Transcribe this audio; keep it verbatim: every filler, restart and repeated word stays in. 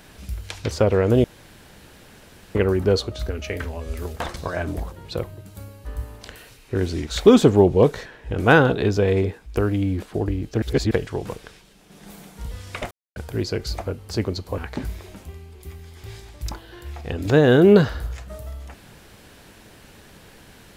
et cetera. And then you're going to read this, which is going to change a lot of those rules or add more. So here's the exclusive rule book, and that is a thirty, forty, thirty-six page rule book. thirty-six, but sequence of play. And then